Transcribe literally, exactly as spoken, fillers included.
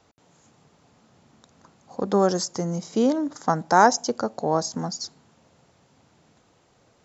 художественный фильм фантастика космос